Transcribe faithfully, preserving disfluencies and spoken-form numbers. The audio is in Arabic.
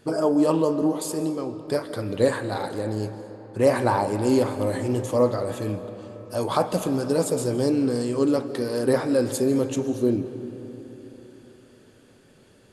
بقى ويلا نروح سينما وبتاع، كان رحلة ع- يعني رحلة عائلية، احنا رايحين نتفرج على فيلم. او حتى في المدرسة زمان يقول لك رحلة السينما تشوفوا فيلم.